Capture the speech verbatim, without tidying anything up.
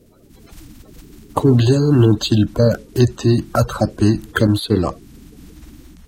Combien n'ont-ils pas été attrapés comme cela?